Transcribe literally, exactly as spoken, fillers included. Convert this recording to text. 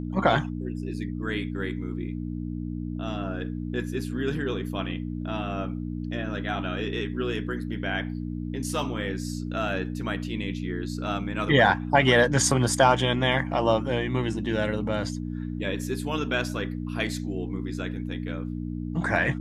Okay. Is, is a great, great movie. Uh, it's it's really, really funny. Um, and like I don't know, it, it really it brings me back in some ways uh, to my teenage years. Um, in other yeah, ways, I get it. There's some nostalgia in there. I love the movies that do that are the best. Yeah, it's it's one of the best like high school movies I can think of. Okay.